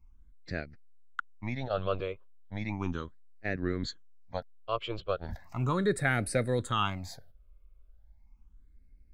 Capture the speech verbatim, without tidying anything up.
Tab. Meeting on Monday. Meeting window. Add rooms. But options button. I'm going to tab several times.